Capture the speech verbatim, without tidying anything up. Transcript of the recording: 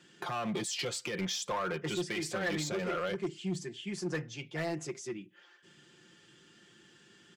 com is just getting started, just, just based on you I mean, saying that, right? Look at Houston. Houston's a gigantic city.